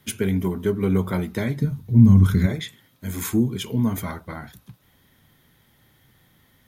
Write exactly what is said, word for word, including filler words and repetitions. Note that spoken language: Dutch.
Verspilling door dubbele lokaliteiten, onnodige reis en vervoer is onaanvaardbaar.